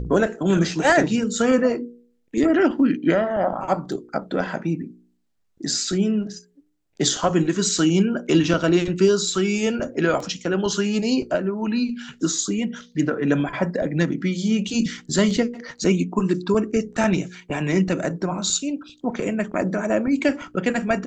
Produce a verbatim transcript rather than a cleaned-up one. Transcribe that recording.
بقول لك هم مش محتاجين صيني. يا لهوي يا عبدو عبدو يا حبيبي. الصين، اصحابي اللي في الصين اللي شغالين في الصين اللي ما يعرفوش يتكلموا صيني قالوا لي الصين لما حد اجنبي بيجي زيك زي كل الدول الثانيه، يعني انت مقدم على الصين وكانك مقدم على امريكا وكانك مقدم